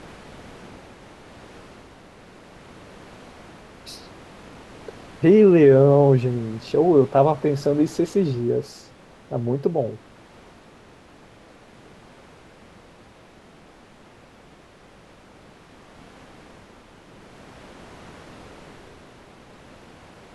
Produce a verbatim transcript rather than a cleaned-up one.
Rei Leão, gente. Ou eu tava pensando isso esses dias. Tá muito bom.